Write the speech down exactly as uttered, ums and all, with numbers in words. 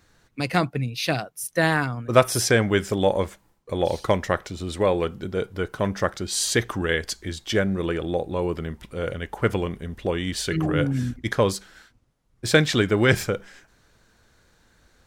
my company shuts down. But that's the same with a lot of a lot of contractors as well. The, the, the contractor's sick rate is generally a lot lower than uh, an equivalent employee sick rate, mm. because essentially the way that